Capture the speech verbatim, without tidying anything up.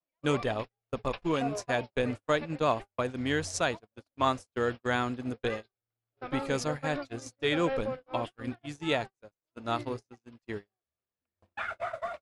No doubt, the Papuans had been frightened off by the mere sight of this monster aground in the bay, because our hatches stayed open, offering easy access to the Nautilus's interior.